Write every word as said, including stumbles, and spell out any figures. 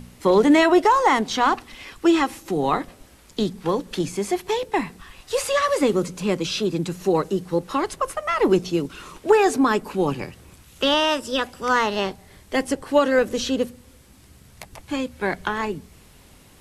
Fold, and there we go, Lamb Chop. We have four equal pieces of paper. You see, I was able to tear the sheet into four equal parts. What's the matter with you? Where's my quarter? There's your quarter. That's a quarter of the sheet of paper. I